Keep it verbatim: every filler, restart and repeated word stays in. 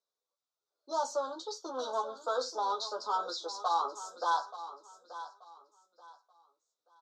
Yeah, so interestingly, when we first launched autonomous response, that